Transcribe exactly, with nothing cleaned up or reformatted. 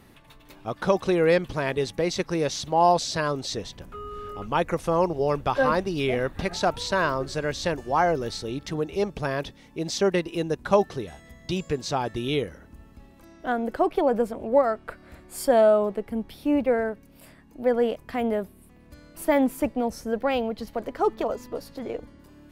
A cochlear implant is basically a small sound system. A microphone worn behind the ear picks up sounds that are sent wirelessly to an implant inserted in the cochlea, deep inside the ear. Um, the cochlea doesn't work, so the computer really kind of sends signals to the brain, which is what the cochlea is supposed to do.